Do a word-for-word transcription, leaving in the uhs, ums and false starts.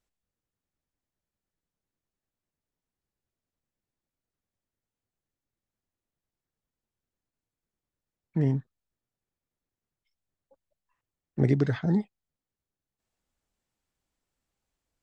مين؟ نجيب الريحاني.